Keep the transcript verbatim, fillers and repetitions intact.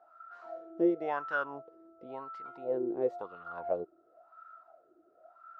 Hey, the Anton. The Anton, the Anton. I still don't know how to.